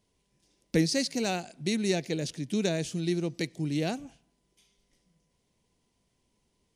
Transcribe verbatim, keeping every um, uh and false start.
¿Pensáis que la Biblia, que la Escritura es un libro peculiar?